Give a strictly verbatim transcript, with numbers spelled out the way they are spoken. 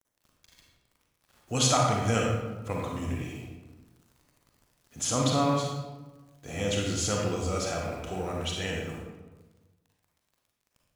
What's stopping them from community? And sometimes the answer is as simple as us having a poor understanding of it.